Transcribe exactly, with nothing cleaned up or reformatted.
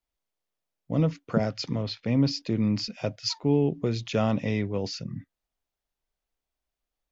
One of Pratt's most famous students at the school was John A. Wilson.